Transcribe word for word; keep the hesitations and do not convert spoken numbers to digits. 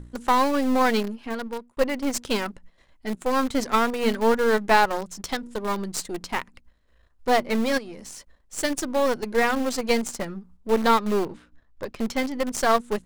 The following morning Hannibal quitted his camp and formed his army in order of battle to tempt the Romans to attack. But Aemilius, sensible that the ground was against him, would not move, but contented himself with